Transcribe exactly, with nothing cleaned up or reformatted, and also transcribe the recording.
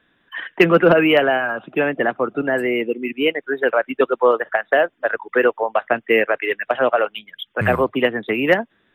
Tengo todavía la, efectivamente la fortuna de dormir bien, entonces el ratito que puedo descansar me recupero con bastante rapidez. Me pasa lo que a los niños. Recargo mm. pilas enseguida